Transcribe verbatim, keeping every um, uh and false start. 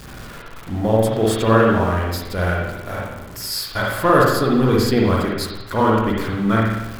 multiple storylines that at, at first doesn't really seem like it's going to be connected.